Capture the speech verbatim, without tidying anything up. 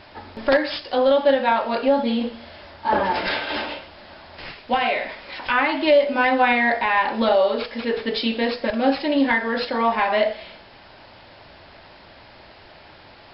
First, a little bit about what you'll need. Uh, wire. I get my wire at Lowe's because it's the cheapest, but most any hardware store will have it.